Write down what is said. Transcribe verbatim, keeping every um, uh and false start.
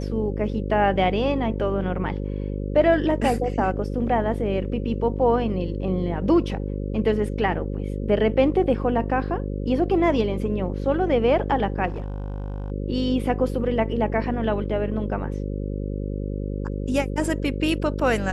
su cajita de arena y todo normal. Pero la Calla estaba acostumbrada a hacer pipí popó en, el, en la ducha. Entonces, claro, pues de repente dejó la caja, y eso que nadie le enseñó, solo de ver a la Calla. Y se acostumbró y la, y la caja no la volteó a ver nunca más. Y hace pipí popó en la